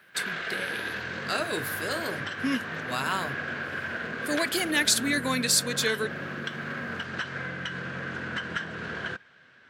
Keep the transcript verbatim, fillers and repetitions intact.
today. Oh, Phil. Hmm. Wow. For what came next, we are going to switch over